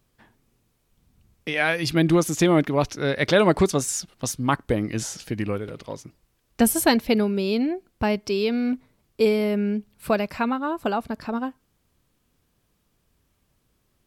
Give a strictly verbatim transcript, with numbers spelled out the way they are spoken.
Ja, ich meine, du hast das Thema mitgebracht. Äh, erklär doch mal kurz, was, was Mukbang ist für die Leute da draußen. Das ist ein Phänomen, bei dem ähm, vor der Kamera, vor laufender Kamera,